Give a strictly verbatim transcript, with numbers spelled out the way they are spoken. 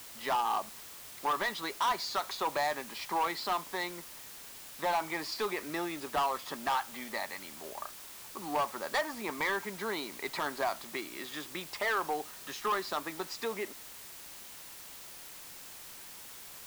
job, where eventually I suck so bad and destroy something that I'm going to still get millions of dollars to not do that anymore. I would love for that. That is the American dream, it turns out to be, is just be terrible, destroy something, but still get